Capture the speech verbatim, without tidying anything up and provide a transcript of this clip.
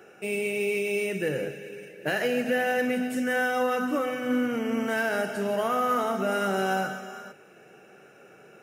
أَإِذَا مِتْنَا وَكُنَّا تُرَابًا